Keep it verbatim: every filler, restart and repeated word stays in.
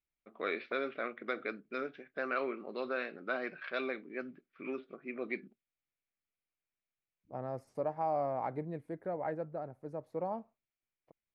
كويس، لازم تعمل كده بجد، لازم تهتم أوي بالموضوع ده، لأن ده هيدخلك بجد فلوس رهيبة جدا. انا الصراحه عاجبني الفكره وعايز ابدا انفذها بسرعه.